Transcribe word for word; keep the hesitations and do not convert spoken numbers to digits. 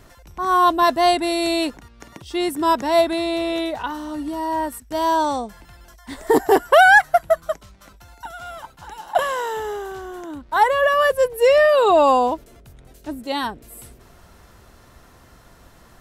Oh, my baby. She's my baby. Oh, yes, Belle. I don't know what to do. Let's dance.